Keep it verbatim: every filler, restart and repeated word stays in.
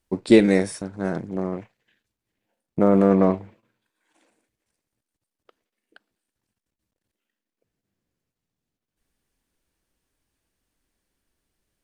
¿O quién es? Ajá, no, no, no, no.